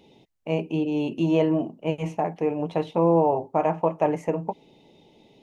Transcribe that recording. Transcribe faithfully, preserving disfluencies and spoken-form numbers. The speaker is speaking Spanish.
Eh, y, y el, exacto, el muchacho para fortalecer un poco